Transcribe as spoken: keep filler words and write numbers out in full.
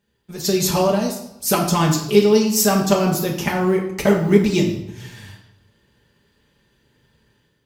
overseas holidays, sometimes Italy, sometimes the Caribbean.